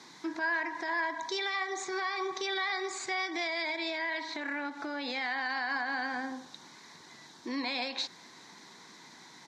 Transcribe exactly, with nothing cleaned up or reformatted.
Partat kilencvenkilenc szederjes rokolyát, még